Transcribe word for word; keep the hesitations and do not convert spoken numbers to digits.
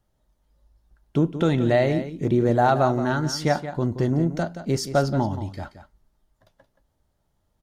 Tutto in lei rivelava un'ansia contenuta e spasmodica.